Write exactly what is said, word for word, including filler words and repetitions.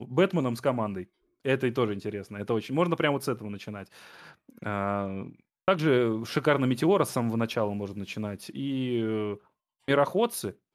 Бэтменом с командой. Это и тоже интересно. Это очень... Можно прямо вот с этого начинать. А, Также шикарно Метеора с самого начала можно начинать. И э, Мироходцы.